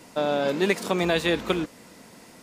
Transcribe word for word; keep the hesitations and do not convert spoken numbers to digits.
الالكتروميناجي الكل